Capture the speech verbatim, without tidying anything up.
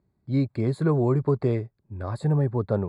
ఈ కేసులో ఓడిపోతే నాశనమైపోతాను.